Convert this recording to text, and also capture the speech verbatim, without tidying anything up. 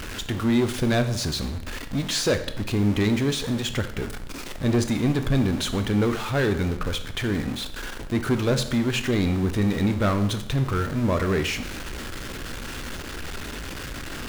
degree of fanaticism, each sect became dangerous and destructive, and as the Independents went a note higher than the Presbyterians, they could less be restrained within any bounds of temper and moderation.